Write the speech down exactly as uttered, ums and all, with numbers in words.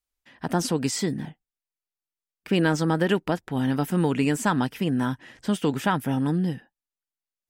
att han såg i syner. Kvinnan som hade ropat på henne var förmodligen samma kvinna som stod framför honom nu.